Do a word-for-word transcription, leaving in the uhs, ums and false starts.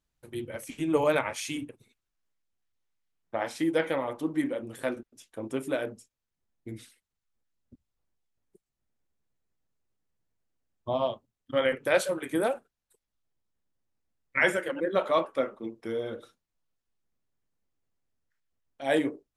بيبقى فيه اللي هو العشيق. العشيق ده كان على طول بيبقى ابن خالتي، كان طفل قدي. اه، ما لعبتهاش قبل كده. عايز اكمل لك اكتر كنت. ايوه.